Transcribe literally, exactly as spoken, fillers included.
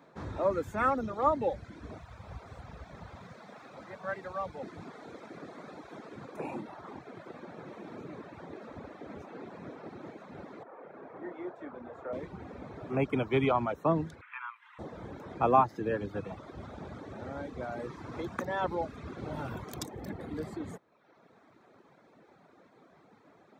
Oh, the sound and the rumble. We're getting ready to rumble. You're YouTubing this, right? I'm making a video on my phone. I lost it there the other day. Alright guys, Cape Canaveral. This is